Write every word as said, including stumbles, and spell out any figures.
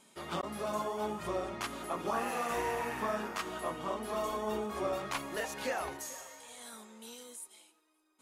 Hungover, I'm hungover, I'm hungover. Let's go.